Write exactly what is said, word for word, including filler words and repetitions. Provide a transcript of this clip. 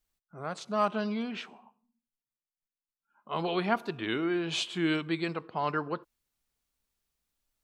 Now, that's not unusual. Uh, what we have to do is to begin to ponder what